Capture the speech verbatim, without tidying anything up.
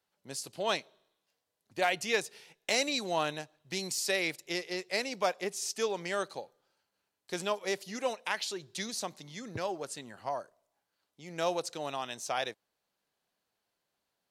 Missed the point. The idea is anyone being saved, it, it, anybody, it's still a miracle. Because no, if you don't actually do something, you know what's in your heart. You know what's going on inside of you.